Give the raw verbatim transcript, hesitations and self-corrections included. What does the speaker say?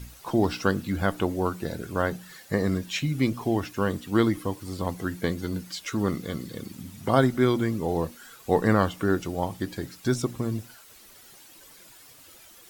core strength, you have to work at it, right? And, and achieving core strength really focuses on three things, and it's true in, in, in bodybuilding or or in our spiritual walk. It takes discipline,